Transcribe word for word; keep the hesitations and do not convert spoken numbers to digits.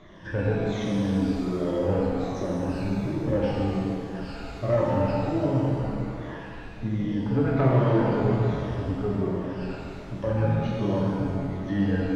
Традиционные разных социальных среды прошли разные школы. И кроме того, понятно, что где